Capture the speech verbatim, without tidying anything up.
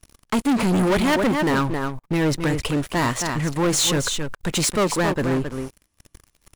I think I know what happened, what happened now. now. Mary's breath came fast, and her voice shook, but she spoke rapidly.